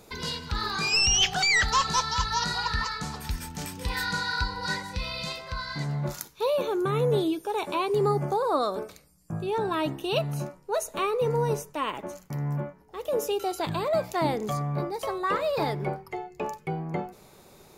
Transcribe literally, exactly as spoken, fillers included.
Hey Hermione, you got an animal book. Do you like it? What animal is that? I can see there's an elephant and there's a lion.